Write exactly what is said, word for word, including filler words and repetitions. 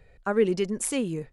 I really didn't see you.